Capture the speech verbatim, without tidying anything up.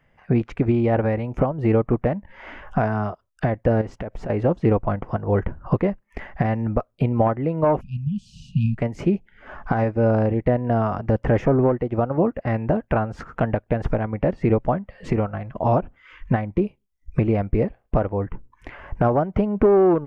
which we are varying from zero to ten uh, at the step size of zero point one volt. Okay, and in modeling of N M O S, you can see I've uh, written uh, the threshold voltage one volt and the transconductance parameter zero point zero nine or ninety milliampere per volt. Now one thing to